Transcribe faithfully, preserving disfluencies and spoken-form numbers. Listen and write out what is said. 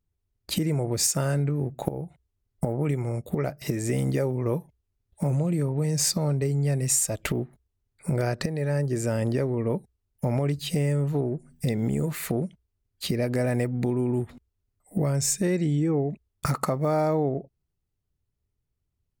kiri mu busanduuko obuli mu nkula ez'enjawulo omuli obw'ensonda ennya n'essatu ng'ate ne langi za njawulo omuli kyenvu, emmyufu, kiragala ne bbululu. Wansi eriyo akabaawo